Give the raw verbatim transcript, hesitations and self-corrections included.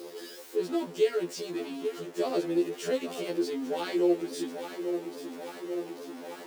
There's no guarantee that he, he does. I mean, the training camp is a wide open, wide open, wide open.